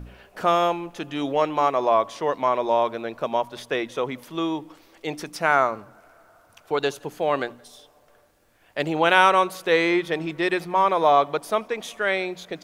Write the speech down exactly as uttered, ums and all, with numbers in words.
come to do one monologue, short monologue, and then come off the stage. So he flew into town for this performance. And he went out on stage and he did his monologue, but something strange continued.